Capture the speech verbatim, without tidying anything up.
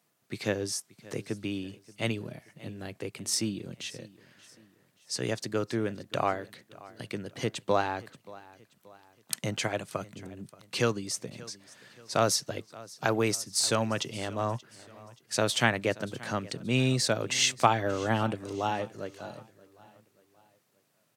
because they could be anywhere and like they can see you and shit. So you have to go through in the dark, like in the pitch black, and try to fucking kill these things. So I was like, I wasted so much ammo because I was trying to get them to come to me. So I would sh- fire a round of a live, like a